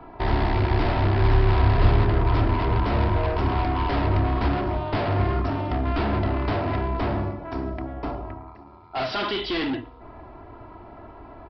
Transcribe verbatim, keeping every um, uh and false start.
À Saint-Étienne.